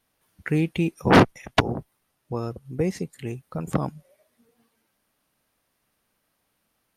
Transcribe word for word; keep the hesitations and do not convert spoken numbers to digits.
Treaty of Eppo were basically confirmed.